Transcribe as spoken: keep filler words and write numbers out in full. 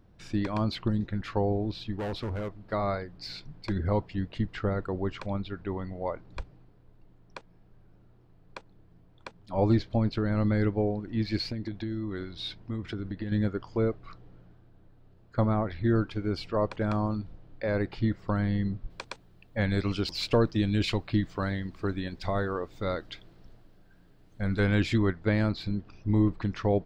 the on-screen controls, you also have guides to help you keep track of which ones are doing what. All these points are animatable. The easiest thing to do is move to the beginning of the clip, come out here to this drop down, add a keyframe, and it'll just start the initial keyframe for the entire effect. And then as you advance and move control